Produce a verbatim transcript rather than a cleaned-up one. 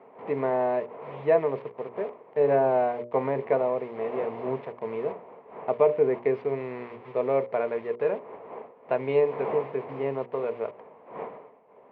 última ya no lo soporté, era comer cada hora y media mucha comida. Aparte de que es un dolor para la billetera, también te sientes lleno todo el rato.